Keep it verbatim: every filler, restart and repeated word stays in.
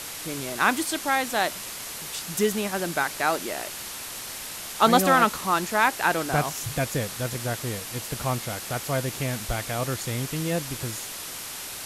opinion. I'm just surprised that Disney hasn't backed out yet. Unless they're on a contract, I don't know. That's that's it. That's exactly it. It's the contract. That's why they can't back out or say anything yet, because